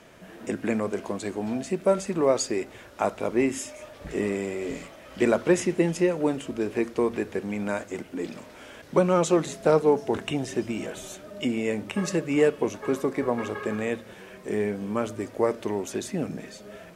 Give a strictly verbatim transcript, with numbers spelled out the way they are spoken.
El Pleno del Consejo Municipal si lo hace a través eh, de la Presidencia o en su defecto determina el Pleno. Bueno, ha solicitado por quince días y en quince días por supuesto que vamos a tener eh, más de cuatro sesiones.